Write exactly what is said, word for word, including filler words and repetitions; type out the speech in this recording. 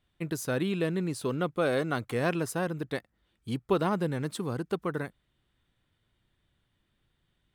Client சரியில்லனு நீ சொன்னப்ப நான் கேர்லஸா இருந்துட்டேன், இப்ப தான் அத நனைச்சு வருத்தப்படுறேன்.